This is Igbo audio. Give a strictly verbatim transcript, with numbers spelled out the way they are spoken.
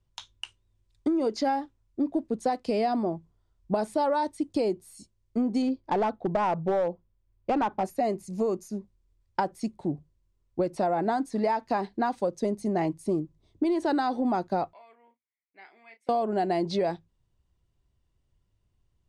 Nnyocha nkwupụta Keyamo gbasara tiketi ndị Alakụba abụọ yana pasentị vootu Atiku nwetara na ntuliaka n'afọ twenty nineteen, Minista na-ahụ maka ọrụ na nnweta ọrụ na Naịjirịa